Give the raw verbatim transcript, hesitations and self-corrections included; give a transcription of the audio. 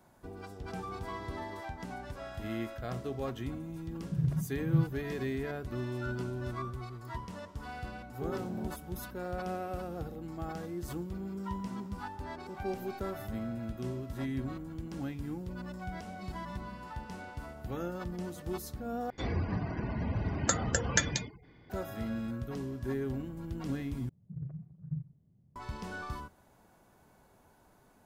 Ricardo Bodinho, seu vereador, vamos buscar mais um. O povo tá vindo de um em um. Vamos buscar. Tá vindo de um em um.